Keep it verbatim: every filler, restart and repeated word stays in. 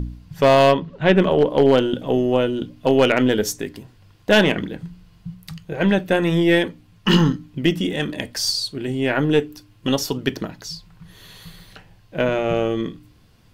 فهيدا اول اول اول عمله للستيكينج. ثاني عمله، العمله الثانيه هي بي تي ام اكس، واللي هي عمله منصه بيتماكس.